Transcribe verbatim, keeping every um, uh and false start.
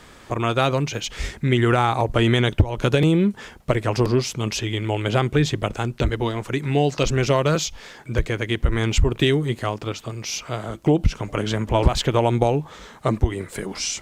permetrà doncs, és millorar el paviment actual que tenim perquè els usos doncs, siguin molt més amplis i per tant també puguem oferir moltes més hores d'aquest equipament esportiu i que altres doncs, eh, clubs, com per exemple el bàsquet o l'handbol, en puguin fer ús.